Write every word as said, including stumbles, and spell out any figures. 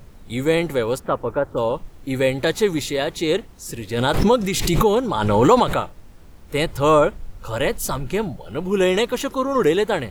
Event वेवस्थापकाचो इव्हेंटाचे विशयाचेर सृजनात्मक दिश्टिकोण मानवलो म्हाका. तें थळ खरेंच सामकें मनभुलयणें कशें करून उडयलें ताणें.